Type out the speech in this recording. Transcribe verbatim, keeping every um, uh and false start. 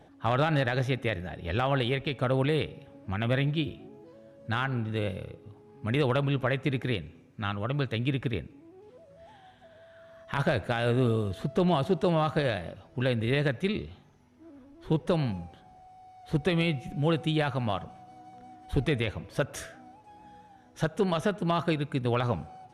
அவர் தான் இந்த ரகசியத்தை அறிந்தார். எல்லாம் வல்ல இயற்கை கடவுளே மனமிறங்கி, நான் இது மனித உடம்பில் படைத்திருக்கிறேன், நான் உடம்பில் தங்கியிருக்கிறேன். ஆக அது சுத்தமும் அசுத்தமாக உள்ள இந்த தேகத்தில் சுத்தம் சுத்தமே மூல தீயாக மாறும். சுத்த தேகம் சத், சத்தும் அசத்துமாக இருக்குது இந்த உலகம்.